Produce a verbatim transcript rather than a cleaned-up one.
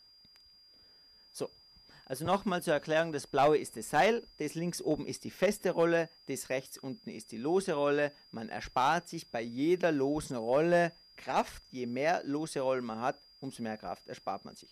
So, also nochmal zur Erklärung, das blaue ist das Seil, das links oben ist die feste Rolle, das rechts unten ist die lose Rolle. Man erspart sich bei jeder losen Rolle Kraft. Je mehr lose Rollen man hat, umso mehr Kraft erspart man sich.